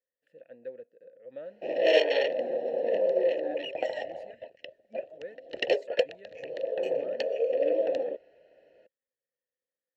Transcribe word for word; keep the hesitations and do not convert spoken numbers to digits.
عن دولة عمان، الكويت، السعودية، عمان.